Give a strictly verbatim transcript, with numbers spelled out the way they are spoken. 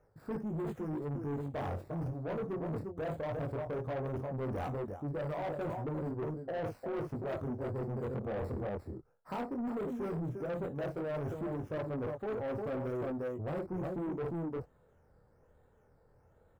freaky history in Bruce Spies. He's one of the best offensive play callers, no doubt. No doubt. He's got an offense loaded with all sorts of weapons that they can get the ball to ball to. How can you make sure he doesn't mess around and shoot himself in the foot on Sunday, likely through the